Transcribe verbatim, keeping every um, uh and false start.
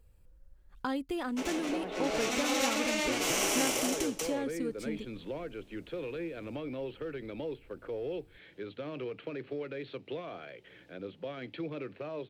అయితే అంతలోనే ఓ పెద్దామె రావడంతో నా సీటు ఇచ్చేయాల్సి వచ్చింది. The nation's largest utility and among those hurting the most for coal is down to a twenty-four day supply and is buying two hundred thousand